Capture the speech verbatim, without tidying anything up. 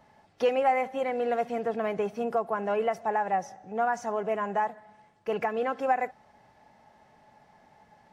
¿Quién me iba a decir en mil novecientos noventa y cinco, cuando oí las palabras "no vas a volver a andar", que el camino que iba a recorrer